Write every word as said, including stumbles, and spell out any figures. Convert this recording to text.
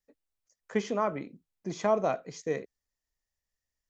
Kışın abi dışarıda işte